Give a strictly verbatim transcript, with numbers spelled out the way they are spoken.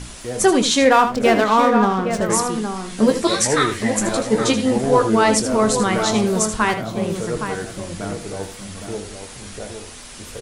So we sheered off together, arm in arm, so to speak, and with false confidence I took the jigging port-wise course my shameless pilot made for pilot.